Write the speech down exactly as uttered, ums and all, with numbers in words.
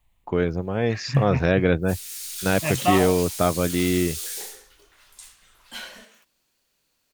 coisa, mas são as regras, né? Na É época que só. eu tava ali